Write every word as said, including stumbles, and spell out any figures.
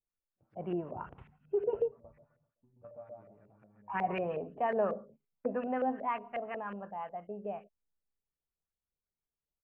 अरे वाह। अरे चलो, तुमने बस एक्टर का नाम बताया था, ठीक है।